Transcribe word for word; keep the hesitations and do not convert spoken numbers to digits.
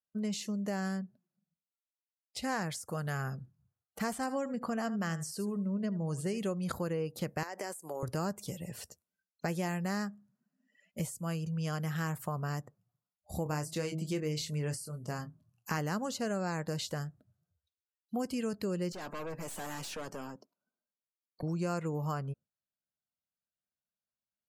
نشوندن؟ چه عرض کنم؟ تصور میکنم منصور نون موزه‌ای رو میخوره که بعد از مرداد گرفت. وگرنه اسماعیل میان حرف آمد. خب از جای دیگه بهش میرسوندن. علمو چرا برداشتن؟ مدیرالدوله جواب پسرش را داد. گویا روحانی